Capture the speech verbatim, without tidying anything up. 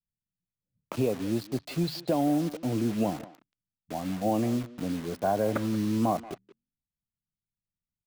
He had used the two stones only once, one morning when he was at a market.